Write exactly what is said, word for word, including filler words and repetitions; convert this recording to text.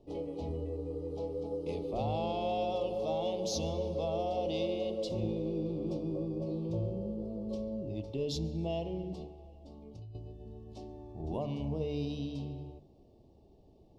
If I'll find somebody too, it doesn't matter one way